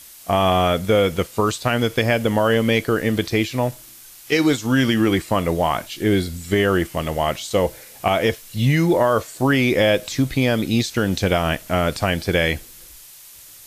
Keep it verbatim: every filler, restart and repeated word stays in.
uh, the the first time that they had the Mario Maker Invitational. It was really, really fun to watch. It was very fun to watch. So uh, if you are free at two p m Eastern today, uh, time today,